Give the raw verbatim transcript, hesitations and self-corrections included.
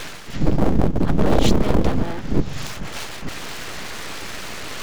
Обычное ТВ.